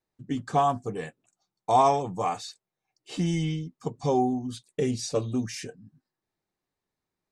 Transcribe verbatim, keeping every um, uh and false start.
Be confident, all of us. He proposed a solution.